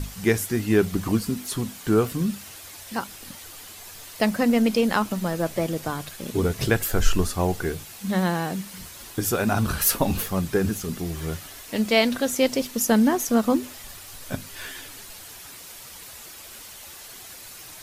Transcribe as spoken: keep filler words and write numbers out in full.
Gäste hier begrüßen zu dürfen. Ja. Dann können wir mit denen auch nochmal über Bällebad reden. Oder Klettverschluss Hauke. Ja. Ist so ein anderer Song von Dennis und Uwe. Und der interessiert dich besonders? Warum?